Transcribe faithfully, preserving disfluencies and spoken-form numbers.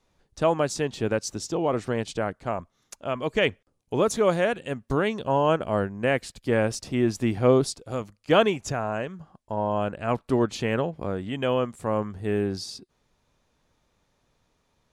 Tell them I sent you. That's the stillwaters ranch dot com. Um, okay, well, let's go ahead and bring on our next guest. He is the host of Gunny Time on Outdoor Channel. Uh, you know him from his